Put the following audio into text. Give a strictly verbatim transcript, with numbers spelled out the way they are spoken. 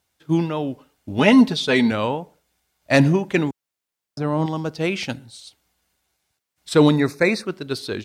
who know when to say no and who can recognize their own limitations. So when you're faced with the decision,